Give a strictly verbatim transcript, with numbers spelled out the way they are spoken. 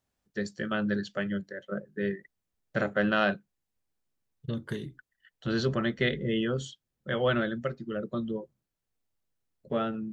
de este man del español, de, Ra- de- de Rafael Nadal. Ok. Entonces se supone que ellos, eh, bueno, él en particular, cuando, cuando